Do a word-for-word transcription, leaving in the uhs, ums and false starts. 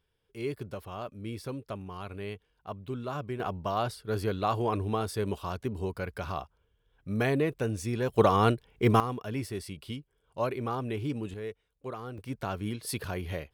ایک دفعہ میثم تمار نے عبد اللہ بن عباس رضی اللہ عنہما سے مخاطب ہو کر کہا، میں نے تنزیلِ قرآن امام علی سے سیکھی اور امام نے ہی مجھے قرآن کی تاویل سکھائی ہے۔